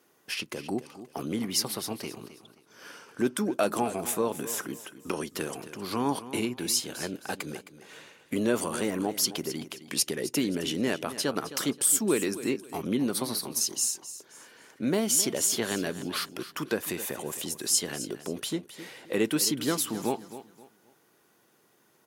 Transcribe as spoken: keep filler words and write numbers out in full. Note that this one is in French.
Chicago en mille huit cent soixante et onze. Le tout à grand renfort de flûtes, bruiteurs en tout genre et de sirènes Acme. Une œuvre réellement psychédélique, puisqu'elle a été imaginée à partir d'un trip sous L S D en mille neuf cent soixante-six. Mais si la sirène à bouche peut tout à fait faire office de sirène de pompier, elle est aussi bien souvent